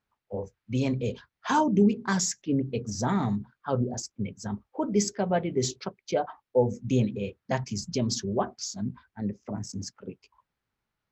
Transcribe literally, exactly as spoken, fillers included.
of D N A. How do we ask in exam? How do we ask in exam? Who discovered the structure of D N A? That is James Watson and Francis Crick.